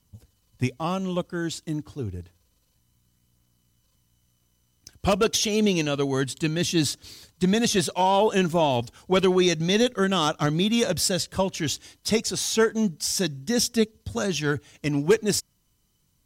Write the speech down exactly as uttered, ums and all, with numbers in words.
the onlookers included. Public shaming, in other words, diminishes, diminishes all involved. Whether we admit it or not, our media-obsessed cultures takes a certain sadistic pleasure in witnessing